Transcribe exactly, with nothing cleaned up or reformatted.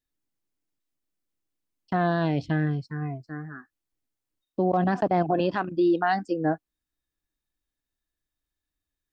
ใช่ใช่ใช่ใช่ค่ะตัวนักแสดงคนนี้ทำดีมากจริงเนอะ